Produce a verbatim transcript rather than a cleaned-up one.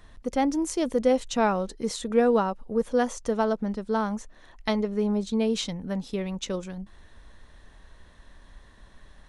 The tendency of the deaf child is to grow up with less development of lungs and of the imagination than hearing children.